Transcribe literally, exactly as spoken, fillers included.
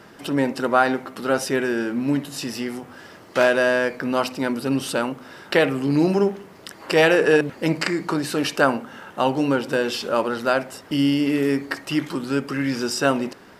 Um instrumento de trabalho que poderá ser muito decisivo para que nós tenhamos a noção, quer do número, quer em que condições estão algumas das obras de arte e que tipo de priorização de